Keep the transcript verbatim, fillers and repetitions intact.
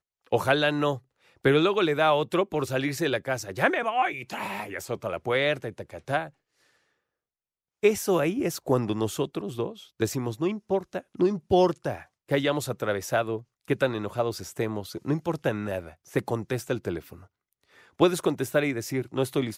Ojalá no. Pero luego le da a otro por salirse de la casa. ¡Ya me voy! Y, ta, y azota la puerta y tacatá. Eso ahí es cuando nosotros dos decimos, no importa, no importa que hayamos atravesado, qué tan enojados estemos, no importa nada. Se contesta el teléfono. Puedes contestar y decir, no estoy listo.